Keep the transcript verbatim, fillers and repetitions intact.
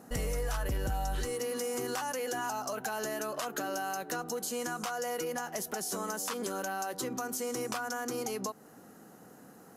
Orcalero, orcala, cappuccina, ballerina, espresso una signora, cimpanzini, bananini, bo-